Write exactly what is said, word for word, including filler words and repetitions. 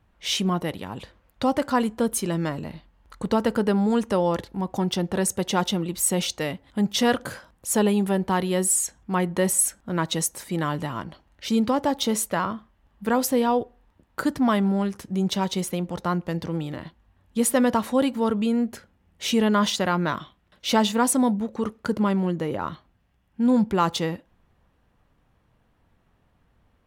și material. Toate calitățile mele, cu toate că de multe ori mă concentrez pe ceea ce îmi lipsește, încerc să le inventariez mai des în acest final de an. Și din toate acestea, vreau să iau cât mai mult din ceea ce este important pentru mine. Este, metaforic vorbind, și renașterea mea și aș vrea să mă bucur cât mai mult de ea. Nu-mi place